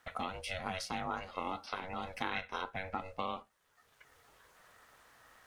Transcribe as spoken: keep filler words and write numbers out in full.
趕住去西灣河泰安街打乒乓波